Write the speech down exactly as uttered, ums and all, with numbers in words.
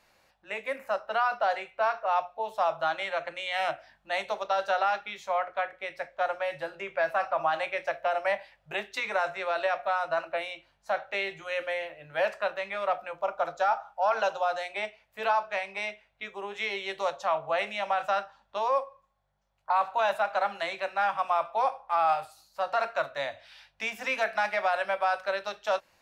लेकिन सत्रह तारीख तक आपको सावधानी रखनी है, नहीं तो पता चला कि शॉर्टकट के चक्कर में, जल्दी पैसा कमाने के चक्कर में वृश्चिक राशि वाले अपना धन कहीं सट्टे जुए में इन्वेस्ट कर देंगे और अपने ऊपर कर्जा और लदवा देंगे। फिर आप कहेंगे कि गुरुजी ये तो अच्छा हुआ ही नहीं हमारे साथ। तो आपको ऐसा कर्म नहीं करना, हम आपको आ, सतर्क करते हैं। तीसरी घटना के बारे में बात करें तो